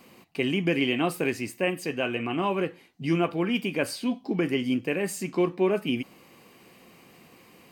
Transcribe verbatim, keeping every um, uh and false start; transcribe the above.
che liberi le nostre esistenze dalle manovre di una politica succube degli interessi corporativi.